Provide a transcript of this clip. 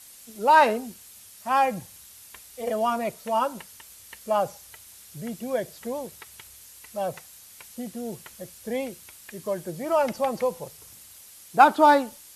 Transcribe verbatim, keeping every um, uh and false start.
line had a one x one plus b two x two plus c two x three equal to zero and so on and so forth. That is why